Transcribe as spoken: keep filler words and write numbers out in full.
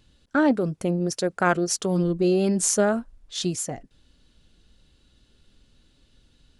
"I don't think Mister Cardlestone will be in, sir," she said.